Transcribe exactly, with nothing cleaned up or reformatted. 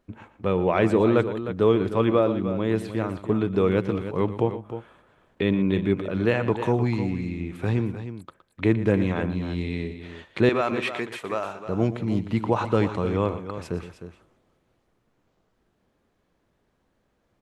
ب- وعايز اقول لك الدوري الايطالي بقى المميز فيه عن كل الدوريات اللي في اوروبا ان بيبقى اللعب قوي، فاهم؟ جدا يعني. تلاقي بقى مش كتف بقى، ده ممكن يديك واحدة يطيرك اساسا.